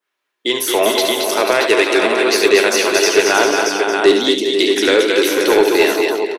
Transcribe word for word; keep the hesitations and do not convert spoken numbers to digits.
Infont travaille avec de nombreuses fédérations nationales, des ligues et clubs de foot européens.